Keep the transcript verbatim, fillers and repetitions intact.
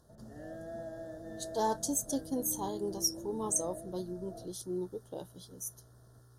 Statistiken zeigen, dass Komasaufen bei Jugendlichen rückläufig ist.